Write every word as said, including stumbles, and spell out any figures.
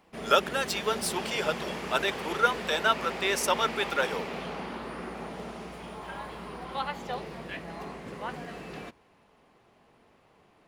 લગ્ન જીવન સુખી હતું અને ખુર્રમ તેના પ્રત્યે સમર્પિત રહ્યો.